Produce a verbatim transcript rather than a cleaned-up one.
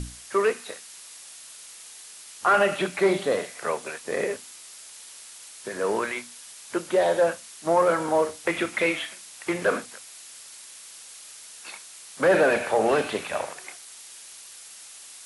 to riches. Uneducated, progressive, slowly to gather more and more education in the middle. Whether politically